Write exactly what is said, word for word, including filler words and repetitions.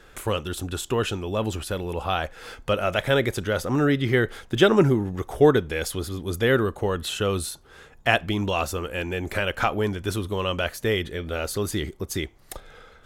front. There's some distortion. The levels were set a little high, but uh, that kind of gets addressed. I'm going to read you here. The gentleman who recorded this was was there to record shows at Bean Blossom, and then kind of caught wind that this was going on backstage. And uh, so let's see. Let's see.